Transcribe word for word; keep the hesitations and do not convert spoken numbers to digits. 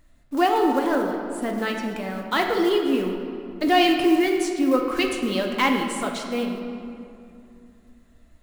Well, well, said Nightingale, I believe you, and I am convinced you acquit me of any such thing.